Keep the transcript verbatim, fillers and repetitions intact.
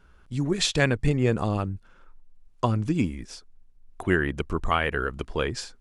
You wished an opinion on... on these?" queried the proprietor of the place.